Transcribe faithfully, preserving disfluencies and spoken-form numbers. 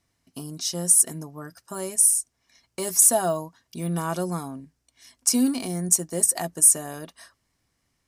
Anxious in the workplace? If so, you're not alone. Tune in to this episode